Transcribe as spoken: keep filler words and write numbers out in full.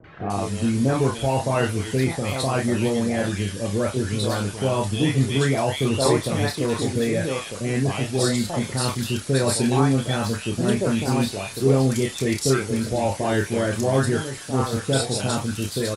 Um, the number of qualifiers was based on a five-year rolling average of wrestlers in the round of twelve. Division three also was based on historical data, and this is where you see conferences, say like the New England Conference with nineteen teams, would only get, say, thirteen qualifiers, whereas larger, more successful conferences, say like